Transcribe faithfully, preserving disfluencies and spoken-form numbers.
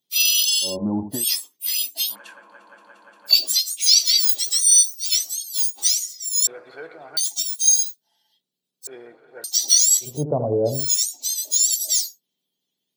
Oh, me gustó. El episodio que más me... Eh,